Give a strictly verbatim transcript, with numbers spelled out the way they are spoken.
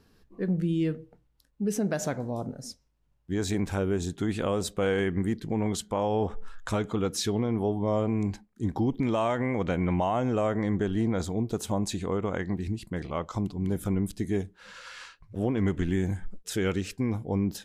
irgendwie ein bisschen besser geworden ist. Wir sehen teilweise durchaus beim Mietwohnungsbau Kalkulationen, wo man in guten Lagen oder in normalen Lagen in Berlin, also unter zwanzig Euro, eigentlich nicht mehr klarkommt, um eine vernünftige Wohnimmobilie zu errichten. Und